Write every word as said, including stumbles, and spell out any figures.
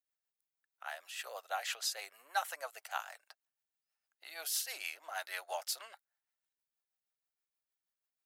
I am sure that I shall say nothing of the kind. You see, my dear Watson,